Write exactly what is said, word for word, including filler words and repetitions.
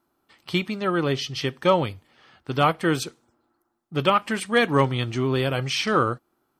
keeping their relationship going. The doctors, the doctors read Romeo and Juliet, I'm sure,